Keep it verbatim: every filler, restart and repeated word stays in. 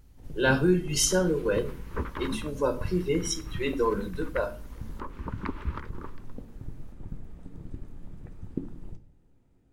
La rue Lucien-Leuwen est une voie privée située dans le de Paris.